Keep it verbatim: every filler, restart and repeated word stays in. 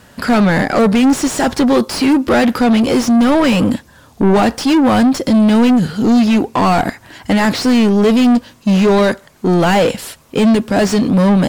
breadcrumber or being susceptible to breadcrumbing is knowing what you want and knowing who you are and actually living your life in the present moment.